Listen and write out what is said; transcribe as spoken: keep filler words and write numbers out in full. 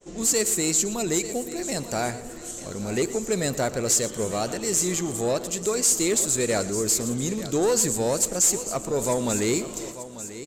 os efeitos de uma lei complementar. Ora, uma lei complementar, para ela ser aprovada, ela exige o voto de dois terços dos vereadores, são no mínimo doze votos para se aprovar uma lei